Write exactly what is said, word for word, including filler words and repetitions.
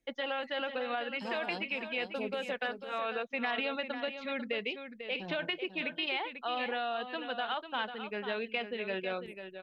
चलो चलो कोई बात नहीं, हाँ छोटी सी खिड़की है, हाँ तुमको छोटी सी छोटा सिनारियो में तुमको छूट दे दी। एक छोटी सी खिड़की है, और अ, तुम बताओ अब कहाँ से निकल जाओगे, कैसे निकल जाओगे?